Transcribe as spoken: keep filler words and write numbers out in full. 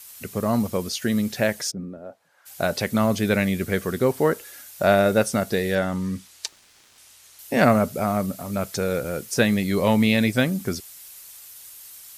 to put on with all the streaming techs and uh, uh, technology that I need to pay for to go for it. Uh, that's not a, um, you know, I'm not, um, I'm not uh, saying that you owe me anything, because